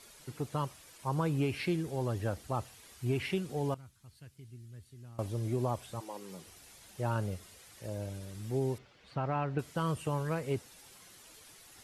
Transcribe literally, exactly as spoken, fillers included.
tutam ama yeşil olacak. Bak, yeşil olarak hasat edilmesi lazım yulaf zamanının. Yani e, bu sarardıktan sonra et